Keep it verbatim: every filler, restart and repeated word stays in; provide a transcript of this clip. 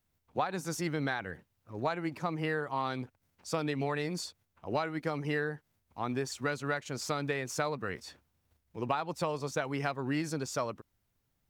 Why does this even matter? Why do we come here on Sunday mornings? Why do we come here on this Resurrection Sunday and celebrate? Well, the Bible tells us that we have a reason to celebrate.